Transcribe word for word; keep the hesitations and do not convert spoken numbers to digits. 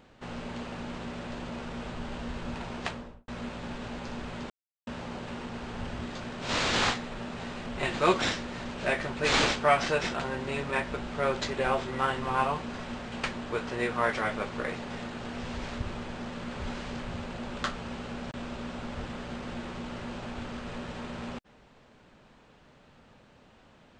And folks, that completes this process on the new MacBook Pro two thousand nine model with the new hard drive upgrade.